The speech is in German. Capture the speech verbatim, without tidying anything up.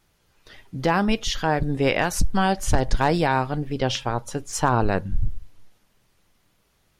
Damit schreiben wir erstmals seit drei Jahren wieder schwarze Zahlen.